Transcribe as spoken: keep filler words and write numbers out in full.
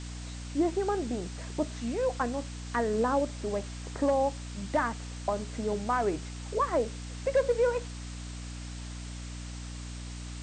You're a human being, but you are not allowed to explore that until marriage. Why? Because if you